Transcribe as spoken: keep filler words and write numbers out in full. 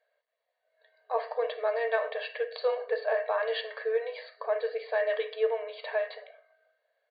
Aufgrund mangelnder Unterstützung des albanischen Königs konnte sich seine Regierung nicht halten.